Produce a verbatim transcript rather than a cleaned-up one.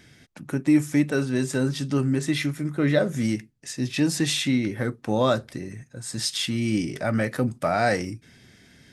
O que eu tenho feito às vezes antes de dormir é assistir um filme que eu já vi. Esses dias eu assisti Harry Potter, assisti American Pie.